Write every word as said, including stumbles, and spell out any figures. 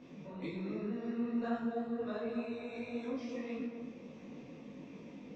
إنه من يشرك